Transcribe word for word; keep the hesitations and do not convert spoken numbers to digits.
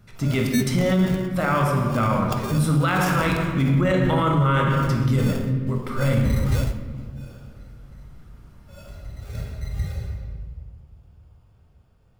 to give ten thousand dollars. And so last night, we went online to give it. We're praying.